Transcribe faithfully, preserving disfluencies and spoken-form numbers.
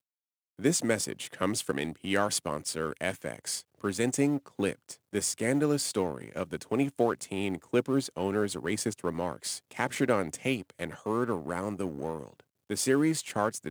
This message comes from N P R sponsor F X, presenting Clipped, the scandalous story of the twenty fourteen Clippers owner's racist remarks captured on tape and heard around the world. The series charts the